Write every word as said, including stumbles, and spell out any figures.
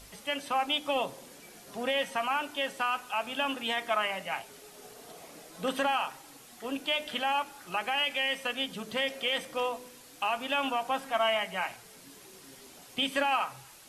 Christian स्वामी को पूरे सम्मान के साथ अविलंब रिहा कराया जाए। दूसरा, उनके खिलाफ लगाए गए सभी झूठे केस को अविलंब वापस कराया जाए। तीसरा,